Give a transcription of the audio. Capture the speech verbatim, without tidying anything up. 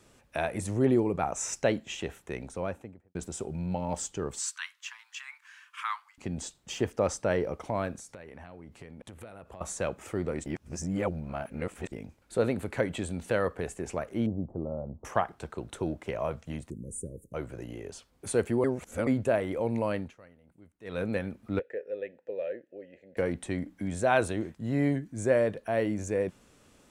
uh, is really all about state shifting. So I think of him as the sort of master of state changing, how we can shift our state, our client's state, and how we can develop ourselves through those. So I think for coaches and therapists, it's like easy to learn, practical toolkit. I've used it myself over the years. So if you want a three-day online training with Dylan, then look at the link below, or you can go to Uzazu, U Z A Z